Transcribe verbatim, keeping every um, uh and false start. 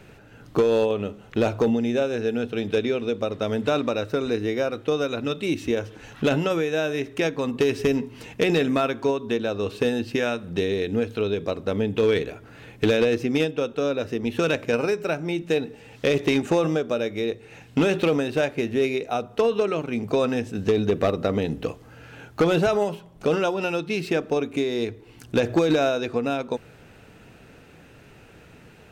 con las comunidades de nuestro interior departamental para hacerles llegar todas las noticias, las novedades que acontecen en el marco de la docencia de nuestro departamento Vera. El agradecimiento a todas las emisoras que retransmiten este informe para que nuestro mensaje llegue a todos los rincones del departamento. Comenzamos con una buena noticia porque la Escuela de Jornada